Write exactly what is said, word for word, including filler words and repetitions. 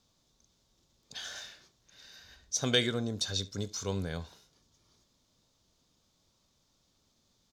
삼백일 호님 자식분이 부럽네요.